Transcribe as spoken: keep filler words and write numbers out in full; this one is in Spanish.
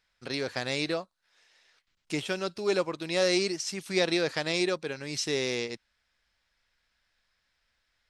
Río de Janeiro, que yo no tuve la oportunidad de ir, sí fui a Río de Janeiro, pero no hice